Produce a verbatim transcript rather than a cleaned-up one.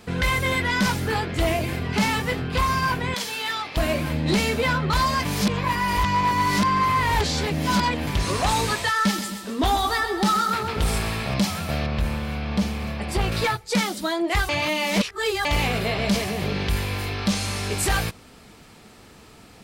Minute of the day, have it coming your way. Leave your mark behind. Roll the dice more than once. Take your chance whenever you can. It's up.